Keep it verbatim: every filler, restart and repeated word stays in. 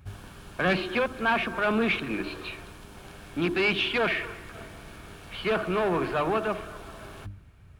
Растет наша промышленность. Не перечтешь всех новых заводов,